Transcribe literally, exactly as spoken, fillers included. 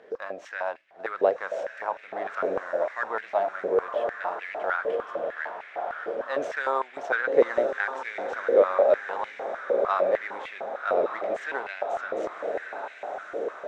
and said they would like us to help them redefine their hardware design language, uh, their interactions in the brand. And so we said, okay, you're impacting something about ability. Uh, maybe we should uh, reconsider that since